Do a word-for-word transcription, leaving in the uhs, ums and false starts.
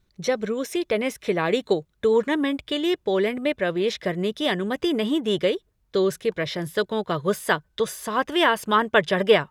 जब रूसी टेनिस खिलाड़ी को टूर्नामेंट के लिए पोलैंड में प्रवेश करने की अनुमति नहीं दी गई तो उसके प्रशंसकों का गुस्सा तो सातवें आसमान पर चढ़ गया।